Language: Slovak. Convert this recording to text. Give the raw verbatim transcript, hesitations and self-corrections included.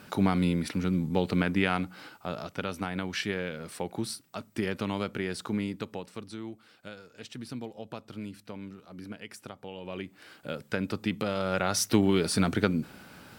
prieskumami, myslím, že bol to Median a, a teraz najnovšie Focus. A tieto nové prieskumy to potvrdzujú. Ešte by som bol opatrný v tom, aby sme extrapolovali tento typ rastu. Ja si napríklad